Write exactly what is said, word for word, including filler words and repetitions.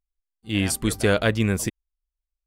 И спустя одиннадцать